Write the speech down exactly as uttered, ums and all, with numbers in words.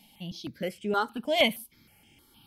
and she pushed you off the cliff.